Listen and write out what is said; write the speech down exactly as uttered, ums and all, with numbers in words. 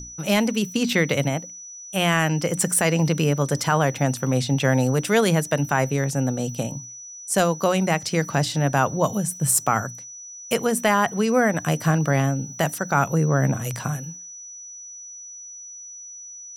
and to be featured in it. And it's exciting to be able to tell our transformation journey, which really has been five years in the making. So going back to your question about what was the spark, it was that we were an icon brand that forgot we were an icon.